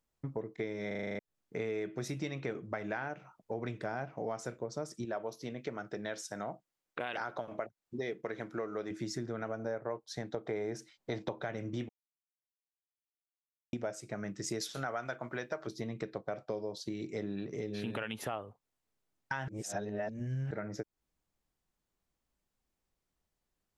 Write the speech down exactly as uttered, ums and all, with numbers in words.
porque eh, pues sí tienen que bailar o brincar o hacer cosas y la voz tiene que mantenerse, ¿no? Claro. A comparación de, por ejemplo, lo difícil de una banda de rock, siento que es el tocar en vivo. Y básicamente, si es una banda completa, pues tienen que tocar todos y el, el... sincronizado. Ah, y sale la sincronización.